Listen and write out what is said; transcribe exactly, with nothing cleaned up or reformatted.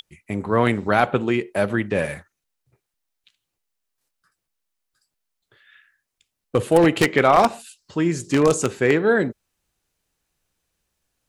and growing rapidly every day. Before we kick it off, please do us a favor and